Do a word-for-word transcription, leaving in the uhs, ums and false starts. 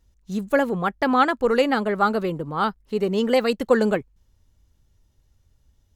இவ்வளவு மட்டமான பொருளை நாங்கள் வாங்க வேண்டுமா? இதை நீங்களே வைத்துக் கொள்ளுங்கள்.